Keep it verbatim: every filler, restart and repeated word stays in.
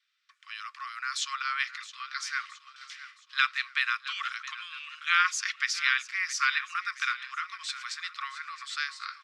Pues yo lo probé una sola vez que tuve que hacerlo. La temperatura es como un gas especial que sale a una temperatura como si fuese nitrógeno, no sé, ¿sabes?